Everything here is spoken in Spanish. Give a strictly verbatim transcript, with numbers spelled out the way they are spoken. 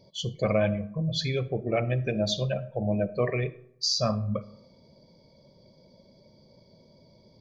subterráneo, conocido popularmente en la zona como la Torre Zambra.